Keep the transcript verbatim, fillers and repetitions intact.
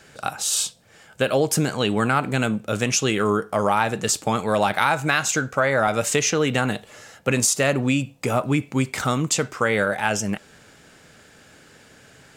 us. That ultimately we're not going to eventually ar- arrive at this point where like, I've mastered prayer, I've officially done it. But instead we go, we we come to prayer as an